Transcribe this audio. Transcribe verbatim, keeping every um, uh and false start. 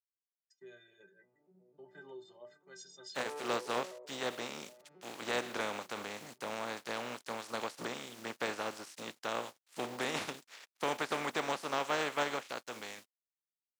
Que é um pouco filosófico, é É sensacional. filosófico e é bem. Tipo, e é drama também, né? Então é, tem, um, tem uns negócios bem, bem pesados assim e tal. For bem. For uma pessoa muito emocional, vai, vai gostar também.